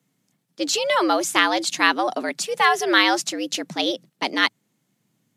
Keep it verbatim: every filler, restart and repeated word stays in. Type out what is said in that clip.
Did you know most salads travel over two thousand miles to reach your plate, but not